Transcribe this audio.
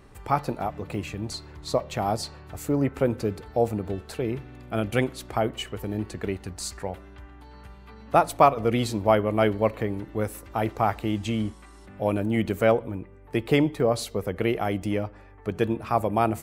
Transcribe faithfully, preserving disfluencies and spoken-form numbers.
Patent applications such as a fully printed ovenable tray and a drinks pouch with an integrated straw. That's part of the reason why we're now working with I PAC A G on a new development. They came to us with a great idea but didn't have a manufacturer